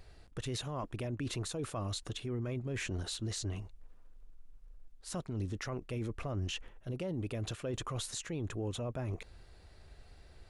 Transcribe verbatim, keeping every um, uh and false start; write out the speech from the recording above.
but his heart began beating so fast that he remained motionless, listening. Suddenly the trunk gave a plunge, and again began to float across the stream towards our bank.